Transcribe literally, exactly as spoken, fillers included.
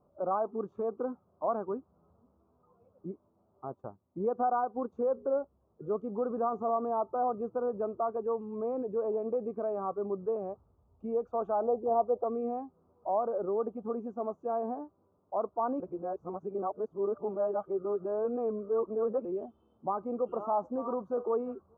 रायपुर क्षेत्र। और है कोई? अच्छा, ये था रायपुर क्षेत्र जो कि गुड़ विधानसभा में आता है। और जिस तरह से जनता के जो मेन जो एजेंडे दिख रहे हैं यहाँ पे, मुद्दे हैं कि एक शौचालय की यहाँ पे कमी है और रोड की थोड़ी सी समस्याएं हैं और पानी की समस्या की नाप में बाकी इनको प्रशासनिक रूप से कोई